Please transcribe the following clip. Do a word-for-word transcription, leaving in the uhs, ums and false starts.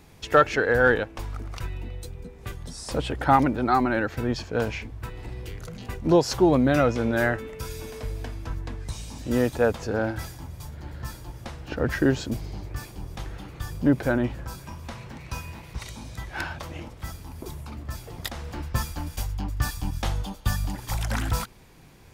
Structure area. Such a common denominator for these fish. A little school of minnows in there. He ate that uh, chartreuse and new penny. God, neat.